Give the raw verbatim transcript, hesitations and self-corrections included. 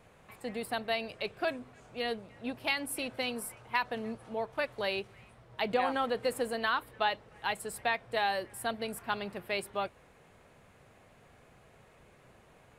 to do something, it could, you know, you can see things happen more quickly. I don't yeah. know that this is enough, but I suspect uh, something's coming to Facebook.